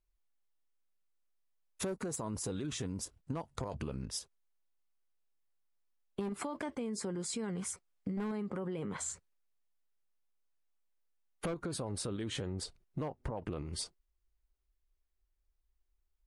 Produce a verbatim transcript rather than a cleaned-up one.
Focus on solutions, not problems. Enfócate en soluciones, no en problemas. Focus on solutions, not problems.